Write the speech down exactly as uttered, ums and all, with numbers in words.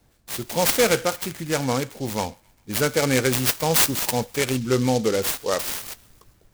Ce transfert est particulièrement éprouvant, les internés résistants souffrant terriblement de la soif.